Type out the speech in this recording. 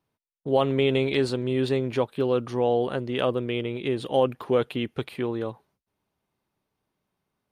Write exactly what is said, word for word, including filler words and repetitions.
One meaning is amusing, jocular, droll, and the other meaning is odd, quirky, peculiar.